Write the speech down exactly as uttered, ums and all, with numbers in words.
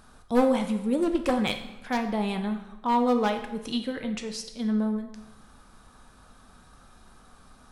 "Oh, have you really begun it?" cried Diana, all alight with eager interest in a moment.